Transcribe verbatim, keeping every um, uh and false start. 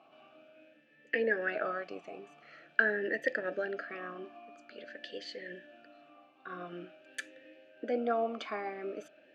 I know, I overdo things. Um, it's a goblin crown. It's beautification. Um, the gnome charm is